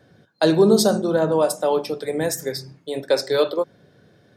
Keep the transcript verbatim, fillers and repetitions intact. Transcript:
Algunos han durado hasta ocho trimestres, mientras que otros